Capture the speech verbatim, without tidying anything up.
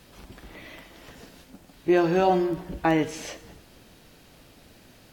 Wir hören als